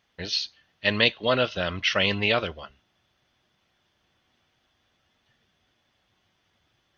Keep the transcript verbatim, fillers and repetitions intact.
and make one of them train the other one.